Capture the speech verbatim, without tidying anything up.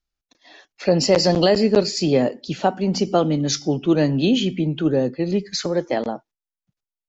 Francesc Anglès i Garcia, qui fa principalment escultura en guix i pintura acrílica sobre tela.